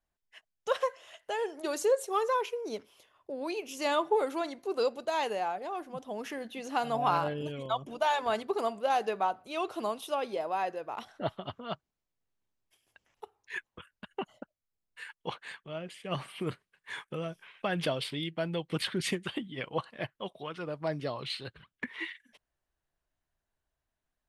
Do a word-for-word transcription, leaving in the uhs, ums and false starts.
但是有些情况下是你无意之间，或者说你不得不带的呀。要是什么同事聚餐的话，哎那你能呦，不带吗？你不可能不带，对吧？也有可能去到野外，对吧？我我要笑死了。我的绊脚石一般都不出现在野外，活着的绊脚石。